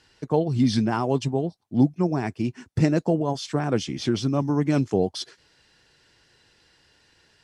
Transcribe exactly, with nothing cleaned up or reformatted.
He's knowledgeable. Luke Nowacki, Pinnacle Wealth Strategies. Here's the number again, folks.